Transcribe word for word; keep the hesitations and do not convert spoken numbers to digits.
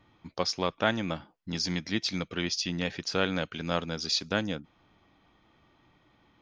посла Танина незамедлительно провести неофициальное пленарное заседание